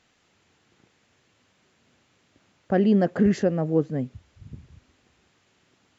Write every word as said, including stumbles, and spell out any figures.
полина крыша навозной